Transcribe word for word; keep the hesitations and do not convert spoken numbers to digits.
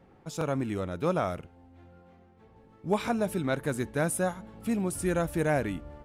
عشرة مليون دولار. وحل في المركز التاسع في المسيرة فيراري